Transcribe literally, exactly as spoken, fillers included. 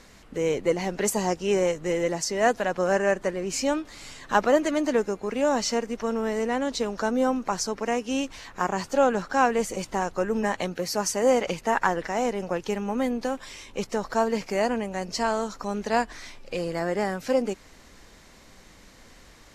de, de las empresas de aquí de, de, de la ciudad para poder ver televisión. Aparentemente lo que ocurrió ayer tipo nueve de la noche, un camión pasó por aquí, arrastró los cables, esta columna empezó a ceder, está al caer en cualquier momento, estos cables quedaron enganchados contra eh, la vereda de enfrente.